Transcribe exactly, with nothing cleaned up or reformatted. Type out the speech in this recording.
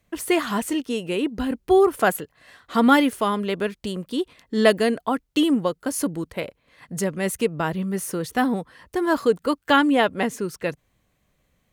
سے حاصل کی گئی بھرپور فصل ہماری فارم لیبر ٹیم کی لگن اور ٹیم ورک کا ثبوت ہے۔ جب میں اس کے بارے میں سوچتا ہوں تو میں خود کو کامیاب محسوس کرتا ہوں۔